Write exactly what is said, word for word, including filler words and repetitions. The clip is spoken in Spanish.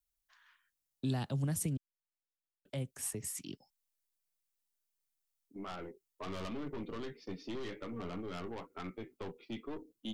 la, una señal excesivo. Vale, cuando hablamos de control excesivo ya estamos hablando de algo bastante tóxico y